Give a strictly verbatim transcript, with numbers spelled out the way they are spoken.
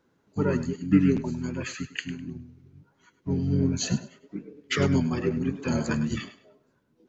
yakoranye indirimbo na Rafiki n'umuhanzi w'icyamamare muri Tanzania.